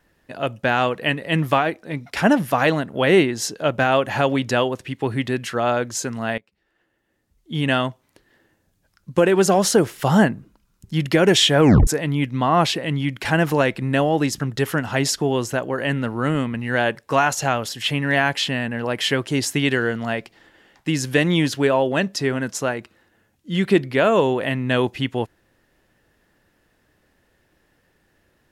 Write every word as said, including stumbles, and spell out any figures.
about and and vi- in kind of violent ways about how we dealt with people who did drugs and like, you know, but it was also fun. You'd go to shows and you'd mosh and you'd kind of like know all these from different high schools that were in the room, and you're at Glass House or Chain Reaction or like Showcase Theater and like these venues we all went to. And it's like, you could go and know people.